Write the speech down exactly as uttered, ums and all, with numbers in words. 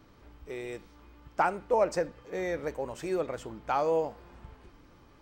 eh, tanto al ser eh, reconocido el resultado